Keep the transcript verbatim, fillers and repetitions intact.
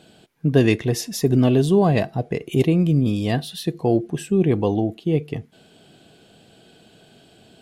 Daviklis signalizuoja apie įrenginyje susikaupusių riebalų kiekį.